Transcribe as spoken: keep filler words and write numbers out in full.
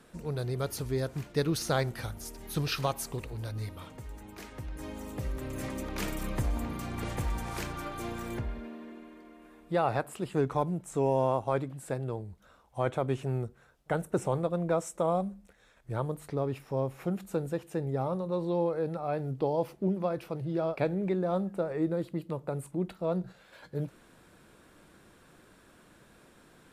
Unternehmer zu werden, der du sein kannst, zum Schwarzgurt-Unternehmer. Ja, herzlich willkommen zur heutigen Sendung. Heute habe ich einen ganz besonderen Gast da. Wir haben uns, glaube ich, vor fünfzehn, sechzehn Jahren oder so in einem Dorf unweit von hier kennengelernt. Da erinnere ich mich noch ganz gut dran. In